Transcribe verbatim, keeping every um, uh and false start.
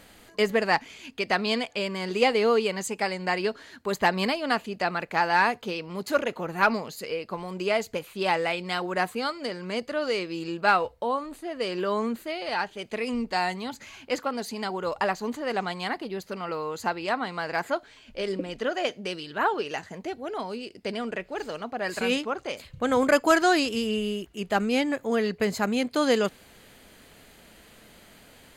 Es verdad que también en el día de hoy, en ese calendario, pues también hay una cita marcada que muchos recordamos eh, como un día especial, la inauguración del metro de Bilbao. once del once, hace treinta años, es cuando se inauguró a las once de la mañana, que yo esto no lo sabía, May Madrazo, el metro de, de Bilbao. Y la gente, bueno, hoy tenía un recuerdo, ¿no?, para el sí. transporte. Bueno, un recuerdo y, y, y también el pensamiento de los